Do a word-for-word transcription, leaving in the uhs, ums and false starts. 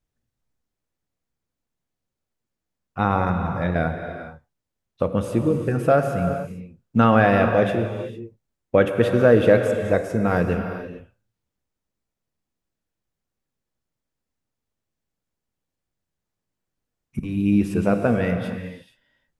Ah, é. Só consigo pensar assim. Não, é, é, pode, pode pesquisar aí, Zack, Zack Snyder. Isso, exatamente.